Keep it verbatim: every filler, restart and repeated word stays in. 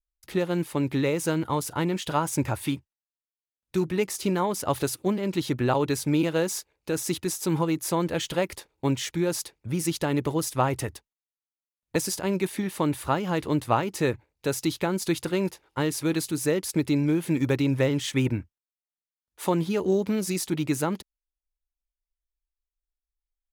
Klirren von Gläsern aus einem Straßencafé. Du blickst hinaus auf das unendliche Blau des Meeres, das sich bis zum Horizont erstreckt, und spürst, wie sich deine Brust weitet. Es ist ein Gefühl von Freiheit und Weite, das dich ganz durchdringt, als würdest du selbst mit den Möwen über den Wellen schweben. Von hier oben siehst du die gesamte